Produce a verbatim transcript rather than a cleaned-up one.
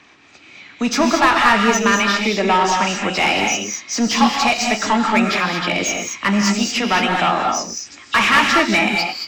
We talk about how he has managed through the last twenty-four days, some top tips for conquering challenges, and his future running goals. I have to admit,